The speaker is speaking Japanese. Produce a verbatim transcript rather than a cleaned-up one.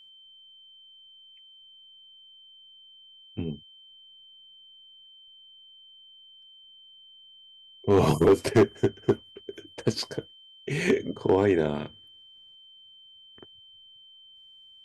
うん。うわ、待って。確かに。怖いな。